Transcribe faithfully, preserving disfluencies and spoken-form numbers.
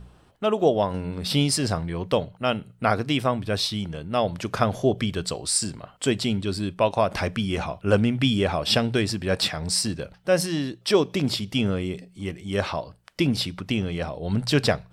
那如果往新兴市场流动，那哪个地方比较吸引人？那我们就看货币的走势嘛。最近就是包括台币也好，人民币也好，相对是比较强势的。但是就定期定额 也, 也, 也好，定期不定额也好，我们就讲